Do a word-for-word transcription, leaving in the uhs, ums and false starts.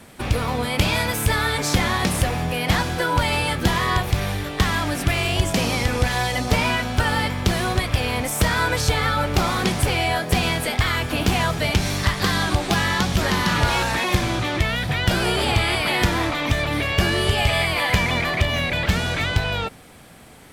Growing in the sunshine, soaking up the way of life I was raised in, running barefoot, blooming in a summer shower, ponytail dancing, I can't help it, I, I'm a wildflower. Ooh yeah, ooh yeah.